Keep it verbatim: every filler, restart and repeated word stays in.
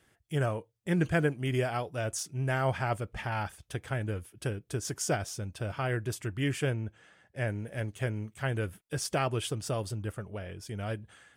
you know, independent media outlets now have a path to kind of to to success and to higher distribution, and and can kind of establish themselves in different ways. You know, I